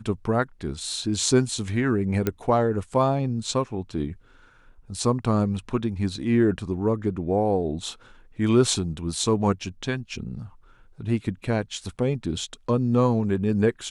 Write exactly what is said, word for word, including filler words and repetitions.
of practice, his sense of hearing had acquired a fine subtlety, and sometimes putting his ear to the rugged walls, he listened with so much attention that he could catch the faintest, unknown, and inextricable